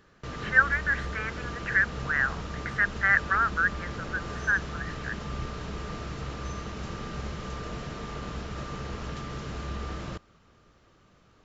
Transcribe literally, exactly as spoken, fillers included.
Children are standing the trip well, except that Robert is a little sunbuster.